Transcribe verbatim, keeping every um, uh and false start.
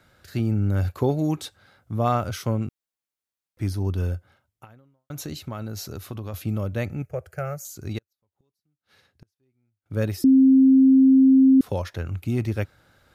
Trin Kohut war schon Episode einundneunzig meines Fotografie Neu Denken Podcasts. Jetzt vor kurzem. Deswegen werde ich sie vorstellen und gehe direkt